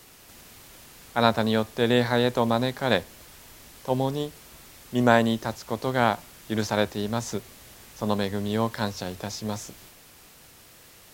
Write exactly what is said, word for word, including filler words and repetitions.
あなたによって礼拝へと招かれ、共に御前に立つことが許されています。その恵みを感謝いたします。